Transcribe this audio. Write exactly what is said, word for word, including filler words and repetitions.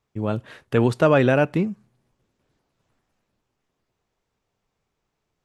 Igual. ¿Te gusta bailar a ti?